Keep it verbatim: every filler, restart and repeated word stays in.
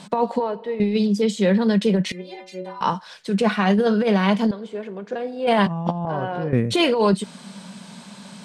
包括对于一些学生的这个职业指导，就这孩子未来他能学什么专业，哦，呃，对。这个我觉